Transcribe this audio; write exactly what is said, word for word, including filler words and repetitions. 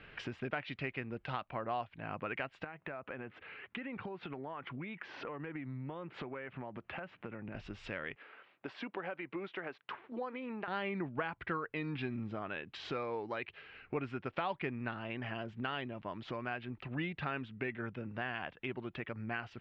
Since they've actually taken the top part off now, but it got stacked up and it's getting closer to launch, weeks or maybe months away from all the tests that are necessary. The Super Heavy booster has twenty-nine Raptor engines on it. So, like, what is it? The Falcon nine has nine of them. So imagine three times bigger than that, able to take a massive